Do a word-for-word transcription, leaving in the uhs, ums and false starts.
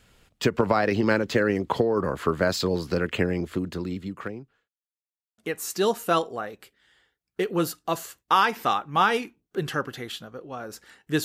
to provide a humanitarian corridor for vessels that are carrying food to leave Ukraine. It still felt like it was, a f- I thought, my interpretation of it was this